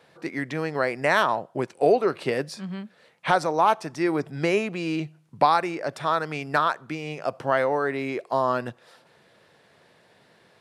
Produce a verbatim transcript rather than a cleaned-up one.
that you're doing right now with older kids mm-hmm. has a lot to do with maybe body autonomy not being a priority on